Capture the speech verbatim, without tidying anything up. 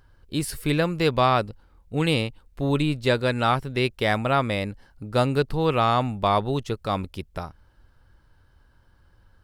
इस फिल्म दे बाद उ'नें पुरी जगन्नाथ दे कैमरामैन गंगथो रामबाबू च कम्म कीता।